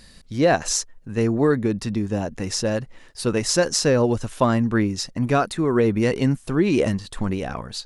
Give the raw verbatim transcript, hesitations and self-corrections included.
Yes, they were good to do that, they said, so they set sail with a fine breeze and got to Arabia in three and twenty hours.